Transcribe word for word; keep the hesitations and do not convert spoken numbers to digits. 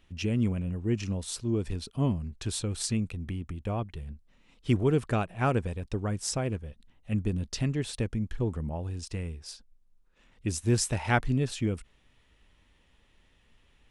genuine and original slough of his own to so sink and be bedaubed in, he would have got out of it at the right side of it, and been a tender-stepping pilgrim all his days. Is this the happiness you have